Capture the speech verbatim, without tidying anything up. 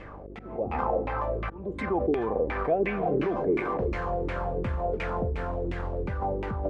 Wow. Conducido por Cari Roque.